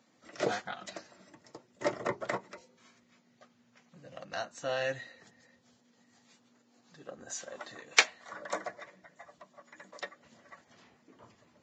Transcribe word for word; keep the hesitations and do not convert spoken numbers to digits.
back on. And then on that side, do it on this side too.